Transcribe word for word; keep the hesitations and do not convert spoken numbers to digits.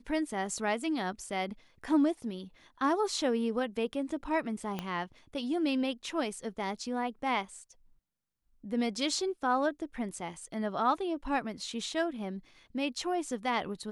Princess, rising up, said, "Come with me. I will show you what vacant apartments I have, that you may make choice of that you like best." The magician followed the princess, and of all the apartments she showed him, made choice of that which was